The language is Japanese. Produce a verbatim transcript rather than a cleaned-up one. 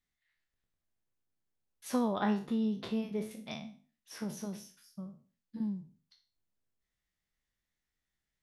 そう、アイティー 系ですね。そうそうそうそう。うん。